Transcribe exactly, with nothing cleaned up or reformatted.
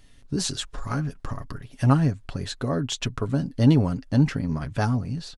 This is private property, and I have placed guards to prevent anyone entering my valleys.